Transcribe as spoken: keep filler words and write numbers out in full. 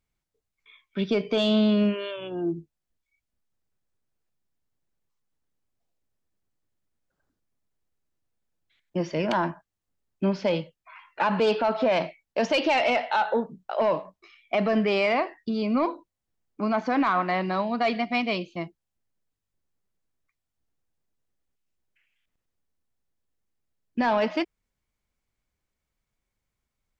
Porque tem. Eu sei lá. Não sei. A B, qual que é? Eu sei que é, é, a- o, ó, é bandeira, hino, o nacional, né? Não o da independência. Não, esse